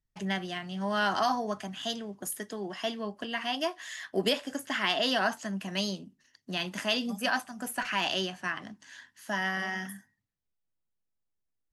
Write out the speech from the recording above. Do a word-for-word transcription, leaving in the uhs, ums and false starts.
أجنبي يعني هو آه، هو كان حلو وقصته حلوة وكل حاجة، وبيحكي قصة حقيقية أصلًا كمان، يعني تخيّلي إن دي أصلًا قصة حقيقية فعلًا، ف